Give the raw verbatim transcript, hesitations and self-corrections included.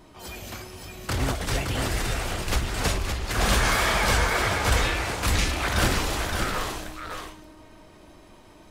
Not ready.